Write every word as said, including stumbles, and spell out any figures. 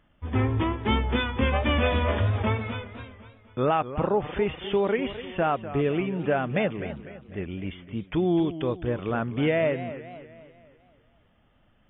La professoressa Belinda Medlin dell'Istituto per l'Ambiente